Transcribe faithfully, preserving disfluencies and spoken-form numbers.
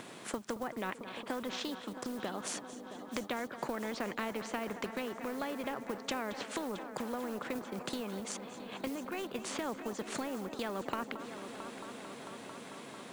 of the whatnot held a sheaf of bluebells. The dark corners on either side of the grate were lighted up with jars full of glowing crimson peonies, and the grate itself was aflame with yellow poppy.